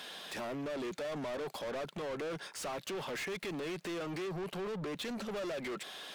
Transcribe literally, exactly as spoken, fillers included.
ધ્યાનમાં લેતા મારો ખોરાકનો ઓર્ડર સાચો હશે કે નહીં તે અંગે હું થોડો બેચેન થવા લાગ્યો છું.